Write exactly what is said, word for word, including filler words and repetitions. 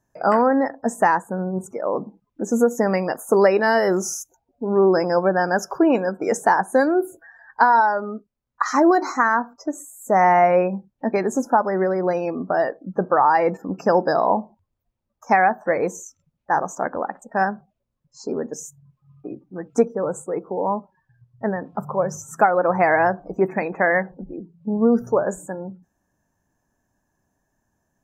Own Assassin's Guild. This is assuming that Selena is ruling over them as queen of the assassins. Um, I would have to say, okay, this is probably really lame, but the bride from Kill Bill, Cara Thrace, Battlestar Galactica, she would just be ridiculously cool. And then, of course, Scarlett O'Hara, if you trained her, would be ruthless and